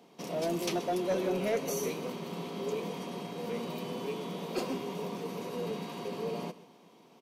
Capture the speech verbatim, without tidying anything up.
Para hindi matanggal yung hex.